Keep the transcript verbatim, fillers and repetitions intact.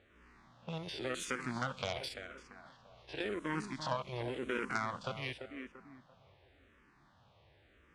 and share certain podcasts. Today we're going to be talking a little bit about W W E.